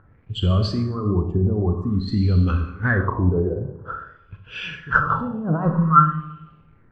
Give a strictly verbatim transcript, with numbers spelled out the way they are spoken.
主要是因为我觉得我自己是一个蛮爱哭的人。所以你很爱哭吗？